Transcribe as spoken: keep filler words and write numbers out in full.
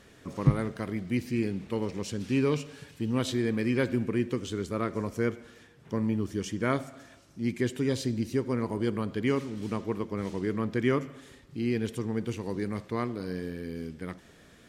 Incorporará el carril bici en todos los sentidos, en fin, una serie de medidas de un proyecto que se les dará a conocer con minuciosidad y que esto ya se inició con el Gobierno anterior, hubo un acuerdo con el Gobierno anterior y en estos momentos el Gobierno actual eh, de la